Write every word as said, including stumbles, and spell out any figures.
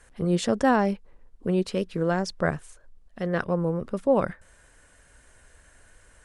and you shall die when you take your last breath, and not one moment before.